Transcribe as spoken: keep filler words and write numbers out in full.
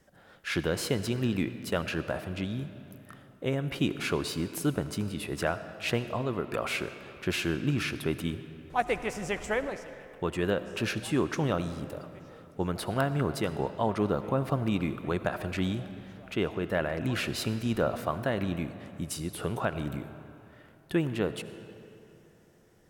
使得现金利率降至百分之一。A M P 首席资本经济学家 Shane Oliver 表示，这是历史最低。I think this is extremely significant. 我觉得这是具有重要意义的。我们从来没有见过澳洲的官方利率为百分之一，这也会带来历史新低的房贷利率以及存款利率。对应着